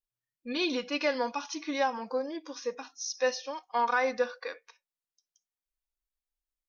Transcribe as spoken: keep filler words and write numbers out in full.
Mais il est également particulièrement connu pour ses participations en Ryder Cup.